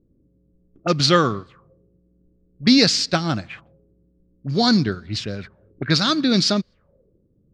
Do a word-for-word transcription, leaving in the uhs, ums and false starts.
Observe. Be astonished. Wonder, he says, because I'm doing something